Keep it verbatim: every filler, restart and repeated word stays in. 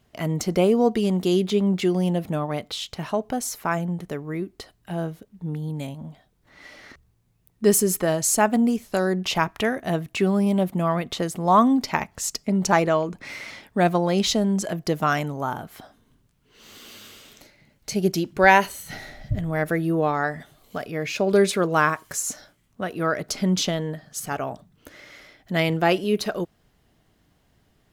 And today we'll be engaging Julian of Norwich to help us find the root of meaning. This is the seventy-third chapter of Julian of Norwich's long text entitled Revelations of Divine Love. Take a deep breath, and wherever you are, let your shoulders relax, let your attention settle. And I invite you to open